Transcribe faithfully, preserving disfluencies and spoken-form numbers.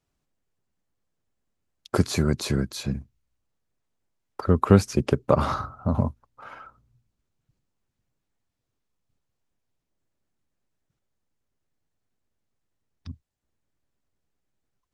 그치, 그치, 그치. 그럴, 그럴 수도 있겠다. 어,